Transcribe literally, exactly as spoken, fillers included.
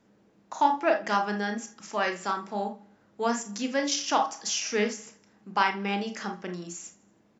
corporate governance for example was given short shrifts by many companies